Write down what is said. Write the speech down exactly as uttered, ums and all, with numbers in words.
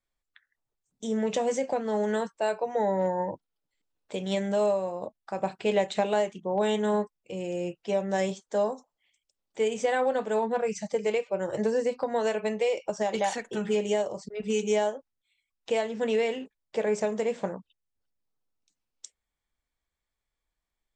Y muchas veces cuando uno está como teniendo capaz que la charla de tipo, bueno, eh, ¿qué onda esto? Te dicen, ah, bueno, pero vos me revisaste el teléfono. Entonces es como de repente, o sea, la Exacto. infidelidad o semi-infidelidad queda al mismo nivel que revisar un teléfono.